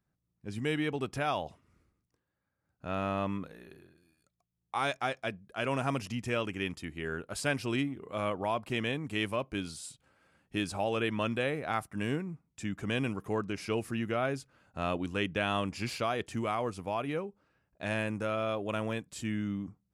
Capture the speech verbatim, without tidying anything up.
as you may be able to tell. Um, I, I, I, I don't know how much detail to get into here. Essentially, uh, Rob came in, gave up his his holiday Monday afternoon to come in and record this show for you guys. Uh, we laid down just shy of two hours of audio, and uh, when I went to